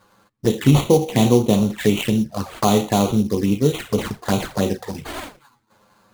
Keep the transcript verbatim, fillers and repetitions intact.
The peaceful candle demonstration of five thousand believers was suppressed by the police.